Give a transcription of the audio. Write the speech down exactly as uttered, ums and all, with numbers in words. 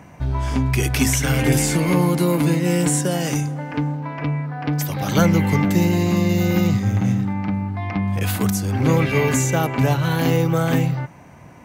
Che chissà adesso dove sei, sto parlando con te e forse non lo saprai mai.